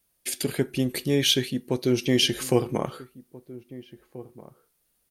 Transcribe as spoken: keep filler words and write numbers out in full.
w trochę piękniejszych i potężniejszych formach